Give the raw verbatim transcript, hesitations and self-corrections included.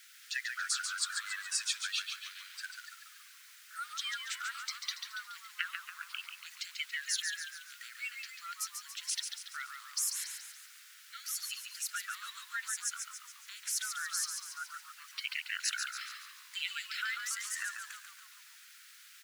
Take a massive risk in the situation. Pearl Jam tried to develop outwardly with Ticketmaster. They ran into lots of logistical problems. Mostly despite all the criticism, big stars work with Ticketmaster. The L A Times says how